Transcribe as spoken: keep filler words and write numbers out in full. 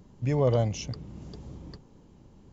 било раньше